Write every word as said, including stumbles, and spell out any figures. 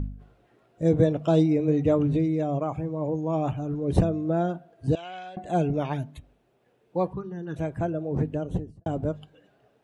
ابن قيم الجوزية رحمه الله المسمى زاد المعاد. وكنا نتكلم في الدرس السابق